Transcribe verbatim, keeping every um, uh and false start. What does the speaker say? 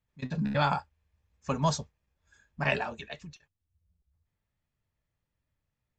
Mientras nevaba. Fue hermoso. Más helado que la chucha.